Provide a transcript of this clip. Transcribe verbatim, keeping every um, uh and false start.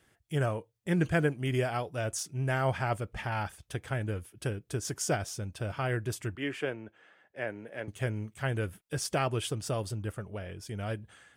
you know, independent media outlets now have a path to kind of to to success and to higher distribution, and and can kind of establish themselves in different ways. You know, I